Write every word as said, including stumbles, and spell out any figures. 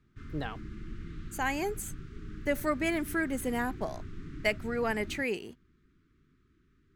No. Science? The forbidden fruit is an apple that grew on a tree.